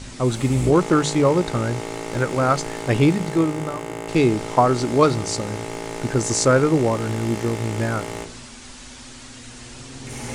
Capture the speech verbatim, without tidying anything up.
I was getting more thirsty all the time, and at last I hated to go to the mountain cave, hot as it was inside, because the sight of the water nearly drove me mad.